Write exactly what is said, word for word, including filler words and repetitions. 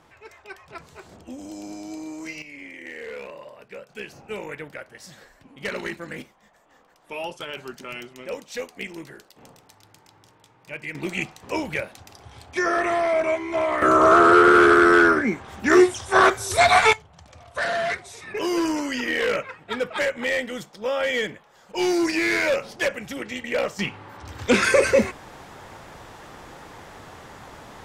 Ooh, yeah! I got this. No, I don't got this. You got away from me. False advertisement. Don't choke me, Luger. Goddamn Loogie. Oh, God. Get out of my ring! You fat son of a bitch! Ooh, yeah! And the fat man goes flying. Ooh, yeah! Step into a DiBiase.